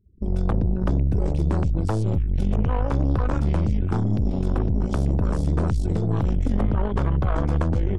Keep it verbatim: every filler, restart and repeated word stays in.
Breaking up with something, you know what I need. Ooh, see what, see what, see what. You know that I'm down and baby.